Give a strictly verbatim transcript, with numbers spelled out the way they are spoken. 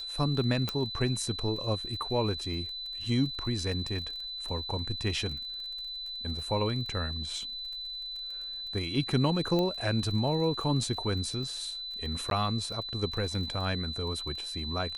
fundamental principle of equality you presented for competition, in the following terms: the economical and moral consequences, in France up to the present time and those which seem like